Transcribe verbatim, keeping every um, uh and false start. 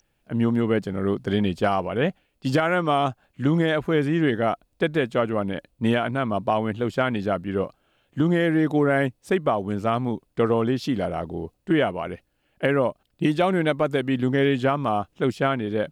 အမျိုးမျိုးပဲကျွန်တော်တို့သတင်းတွေကြားရပါတယ်ဒီကြားထဲမှာလူငယ်အဖွဲ့အစည်းတွေကတက်တက်ကြွကြွနဲ့နေရာအနှံ့မှာပါဝင်လှုပ်ရှားနေကြပြီးတော့လူငယ်တွေကိုယ်တိုင်စိတ်ပါဝင်စားမှုတော်တော်လေးရှိလာတာကိုတွေ့ရပါတယ်အဲ့တော့ဒီအကြောင်းတွေနဲ့ပတ်သက်ပြီးလူငယ်တွေကြားမှာလှုပ်ရှားနေတဲ့